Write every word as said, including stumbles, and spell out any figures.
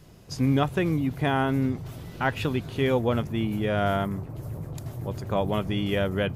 There's nothing you can actually kill one of the um, what's it called? One of the uh, red